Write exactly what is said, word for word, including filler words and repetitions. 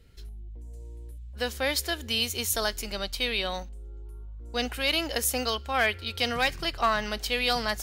The first of these is selecting a material. When creating a single part, you can right-click on Material Not